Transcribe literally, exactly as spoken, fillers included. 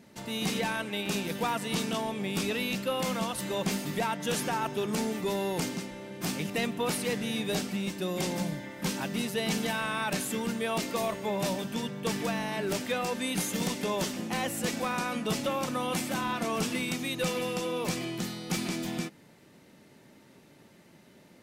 Questi anni e quasi non mi riconosco, il viaggio è stato lungo, il tempo si è divertito a disegnare sul mio corpo tutto quello che ho vissuto, e se quando torno sarò livido.